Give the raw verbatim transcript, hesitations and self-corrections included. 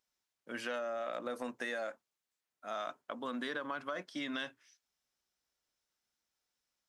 eu já levantei a, a, a bandeira, mas vai que, né?